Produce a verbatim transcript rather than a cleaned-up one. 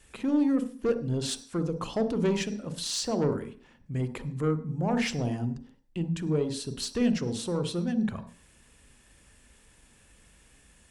Peculiar fitness for the cultivation of celery may convert marshland into a substantial source of income.